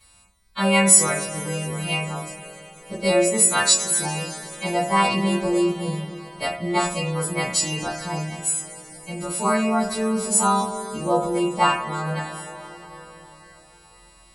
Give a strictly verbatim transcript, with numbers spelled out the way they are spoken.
I am sorry for the way you were handled, but there is this much to say, and of that you may believe me, that nothing was meant to you but kindness. And before you are through with us all, you will believe that well enough.